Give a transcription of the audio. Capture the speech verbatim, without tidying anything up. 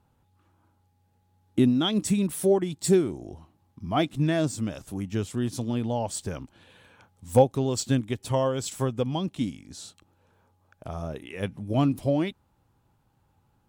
In nineteen forty-two, Mike Nesmith, we just recently lost him, vocalist and guitarist for the Monkees. Uh, at one point,